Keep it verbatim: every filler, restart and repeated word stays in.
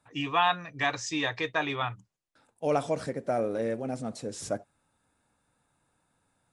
Iván García. ¿Qué tal, Iván? Hola, Jorge, ¿qué tal? Eh, buenas noches.